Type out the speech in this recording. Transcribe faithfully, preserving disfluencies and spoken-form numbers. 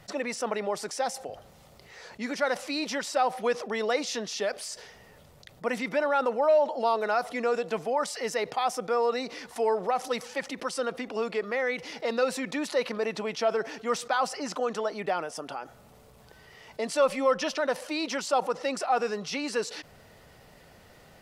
It's going to be somebody more successful. You can try to feed yourself with relationships, but if you've been around the world long enough, you know that divorce is a possibility for roughly fifty percent of people who get married, and those who do stay committed to each other, your spouse is going to let you down at some time. And so if you are just trying to feed yourself with things other than Jesus,